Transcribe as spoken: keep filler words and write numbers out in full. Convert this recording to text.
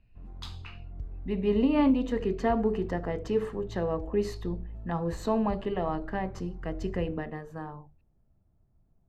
Biblia ndicho kitabu kitakatifu cha Wakristo na husomwa kila wakati katika ibada zao.